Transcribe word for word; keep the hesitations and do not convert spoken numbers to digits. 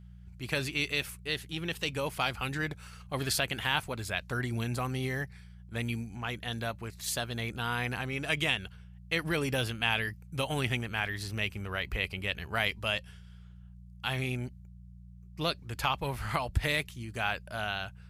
Because if if even if they go five hundred over the second half, what is that, thirty wins on the year? Then you might end up with seven, eight, nine. I mean, again, it really doesn't matter. The only thing that matters is making the right pick and getting it right. But, I mean, look, the top overall pick, you got uh,